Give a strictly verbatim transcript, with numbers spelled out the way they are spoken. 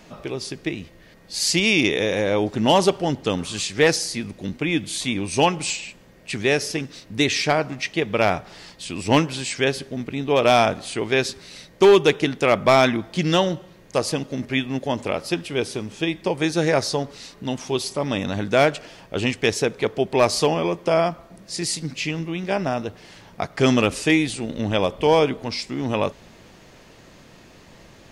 pela C P I. Se é, o que nós apontamos tivesse sido cumprido, se os ônibus tivessem deixado de quebrar, se os ônibus estivessem cumprindo horários, se houvesse todo aquele trabalho que não está sendo cumprido no contrato, se ele tivesse sendo feito, talvez a reação não fosse tamanha. Na realidade, a gente percebe que a população ela está se sentindo enganada. A Câmara fez um, um relatório, constituiu um relatório,